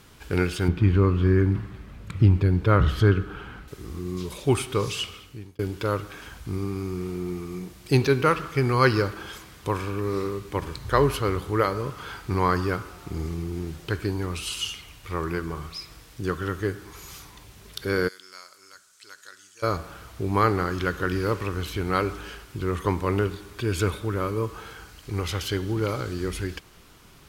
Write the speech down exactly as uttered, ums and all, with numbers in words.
en el sentido de intentar ser um, justos, intentar, um, intentar que no haya, por, por causa del jurado, no haya um, pequeños problemas. Yo creo que eh, la, la, la calidad humana y la calidad profesional de los componentes del jurado nos asegura, y yo soy